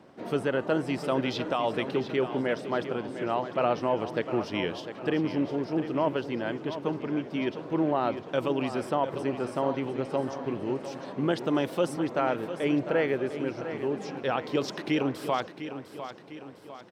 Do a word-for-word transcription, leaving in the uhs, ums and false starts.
fazer a transição digital daquilo que é o comércio mais tradicional para as novas tecnologias. Teremos um conjunto de novas dinâmicas que vão permitir, por um lado, a valorização, a apresentação, a divulgação dos produtos, mas também facilitar a entrega desses mesmos produtos àqueles que queiram de facto.